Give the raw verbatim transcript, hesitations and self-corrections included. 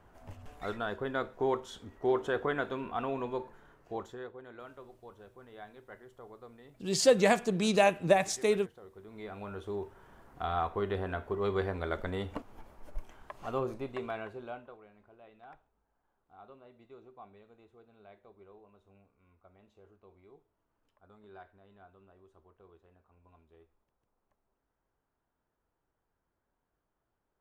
aduna aikoina coach coach aikoina tum anu nubu coach aikoina learn to coach aikoina yangi practice to godamni. You said you have to be that that state of kodungi angon su koi de hena kuroi ba hengalakani ado hojiti di minor se learn to ren khala ina adom nai video su pambe ko di soidan like to biro amasung comment share su to view adongi like na ina adom nai bu support to wesa ina khangbangam jai